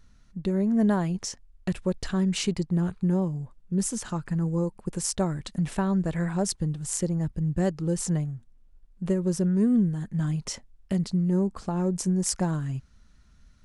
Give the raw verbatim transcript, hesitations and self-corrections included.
During the night, at what time she did not know, Missus Hockin awoke with a start and found that her husband was sitting up in bed listening. There was a moon that night, and no clouds in the sky.